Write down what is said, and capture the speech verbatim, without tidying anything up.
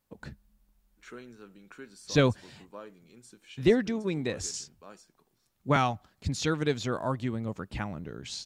Trains have been criticized so for providing insufficient they're doing this while conservatives are arguing over calendars.